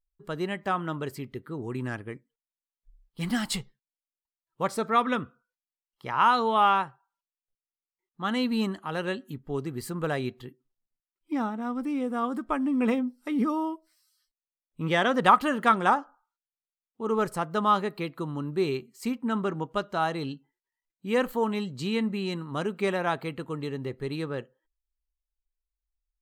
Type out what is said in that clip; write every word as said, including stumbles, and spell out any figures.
பதினெட்டாம் நம்பர் சீட்டுக்கு ஓடினார்கள். என்னாச்சு? What's the problem? Kia Hua? மனைவியின் அலறல் இப்போது விசும்பலாயிற்று. யாராவது ஏதாவது பண்ணுங்களேன், ஐயோ! இங்க யாராவது டாக்டர் இருக்காங்களா? ஒருவர் சத்தமாக கேட்கும் முன்பே சீட் நம்பர் முப்பத்தாறில் இயர்போனில் ஜிஎன்பியின் மறுகேலரா கேட்டுக்கொண்டிருந்த பெரியவர்,